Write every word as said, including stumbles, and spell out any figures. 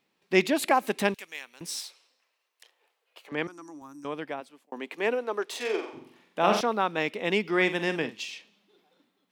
They just got the Ten Commandments. Commandment number one, no other gods before me. Commandment number two, thou shalt not make any graven image.